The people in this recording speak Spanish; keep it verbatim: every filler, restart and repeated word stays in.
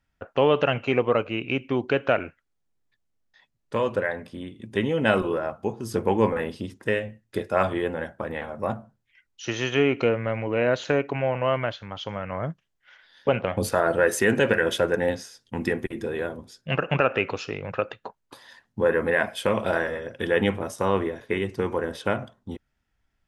Todo tranquilo por aquí. ¿Y tú qué tal? Todo tranqui. Tenía una duda. Vos hace poco me dijiste que estabas viviendo en España, ¿verdad? Sí, sí, sí, que me mudé hace como nueve meses más o menos, ¿eh? Cuéntame. O sea, reciente, pero ya tenés un tiempito, digamos. Un, r- un ratico, sí, un ratico. Bueno, mira, yo eh, el año pasado viajé y estuve por allá y